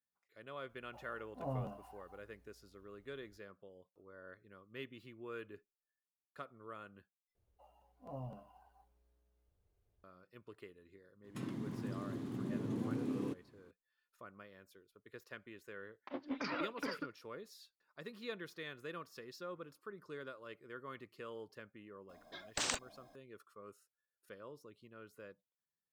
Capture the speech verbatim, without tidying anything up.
I know I've been uncharitable to Kvothe before, but I think this is a really good example where, you know, maybe he would cut and run uh, implicated here. Maybe he would say, all right, forget it, I'll find another way to find my answers. But because Tempi is there, he almost has no choice. I think he understands. They don't say so, but it's pretty clear that like they're going to kill Tempi or like banish him or something if Kvothe fails. Like he knows that